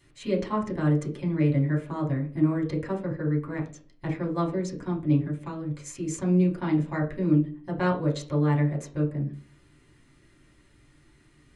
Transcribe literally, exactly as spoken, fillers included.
She had talked about it to Kinraid and her father in order to cover her regret at her lovers accompanying her father to see some new kind of harpoon about which the latter had spoken.